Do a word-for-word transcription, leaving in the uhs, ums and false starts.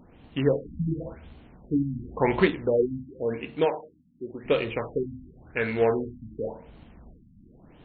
You have concrete values and ignore repeated instructions and warning support.